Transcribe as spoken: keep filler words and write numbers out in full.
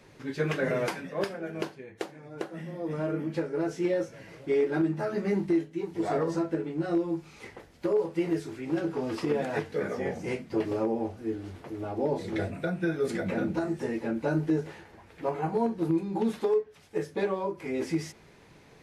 Escuchando la grabación toda la noche. No, muchas gracias. Eh, lamentablemente el tiempo claro. se nos ha terminado. Todo tiene su final, como decía Héctor Lavoe, Héctor Lavoe, el, la voz, el cantante de los el cantantes. cantante de cantantes. Don Ramón, pues un gusto. Espero que sí